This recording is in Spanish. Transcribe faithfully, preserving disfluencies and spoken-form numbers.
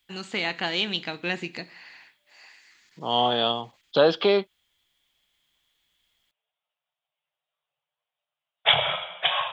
no sé, académica o clásica. No, ya. ¿Sabes qué?